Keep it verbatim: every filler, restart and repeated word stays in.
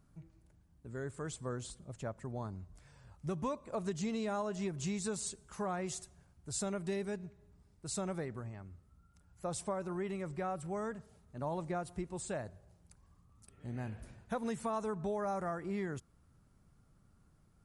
the very first verse of chapter one. The book of the genealogy of Jesus Christ, the son of David, the son of Abraham. Thus far the reading of God's word, and all of God's people said, Amen. Amen. Heavenly Father, bore out our ears.